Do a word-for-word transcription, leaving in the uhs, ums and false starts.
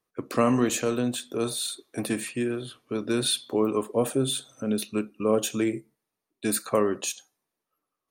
A primary challenge thus interferes with this spoil of office and is largely discouraged.